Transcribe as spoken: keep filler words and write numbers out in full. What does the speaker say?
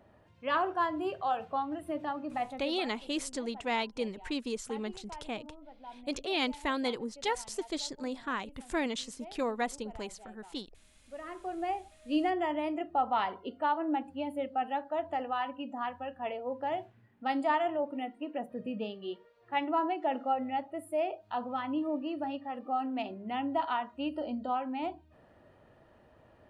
Rahul Gandhi और कांग्रेस नेताओं की बैठक Diana hastily dragged in the previously mentioned keg, and Anne found that it was just sufficiently high to furnish a secure resting place for her feet. Burhanpur में रीना नरेंद्र पवाल इक्यावन मटकियां सिर पर रखकर तलवार की धार पर खड़े होकर बंजारा लोक नृत्य की प्रस्तुति देंगी। खंडवा में गणगौर नृत्य से अगवानी होगी, वहीं खरगोन में नर्मदा आरती तो इंदौर में